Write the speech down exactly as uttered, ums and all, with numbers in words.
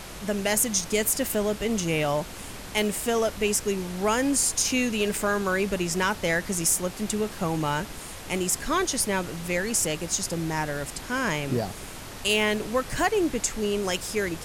the message gets to Philip in jail, and Philip basically runs to the infirmary, but he's not there because he slipped into a coma, and he's conscious now, but very sick. It's just a matter of time. Yeah. And we're cutting between, like, hearing